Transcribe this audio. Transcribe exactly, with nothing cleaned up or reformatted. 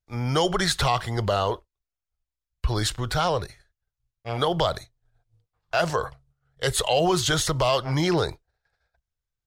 nobody's talking about police brutality. Nobody. Ever. It's always just about kneeling.